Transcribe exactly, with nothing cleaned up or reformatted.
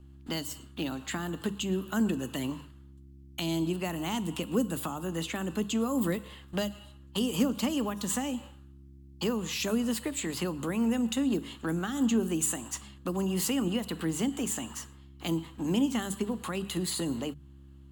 that's, you know, trying to put you under the thing, and you've got an advocate with the Father that's trying to put you over it, but he, he'll tell you what to say. He'll show you the scriptures. He'll bring them to you, remind you of these things. But when you see them, you have to present these things. And many times people pray too soon. They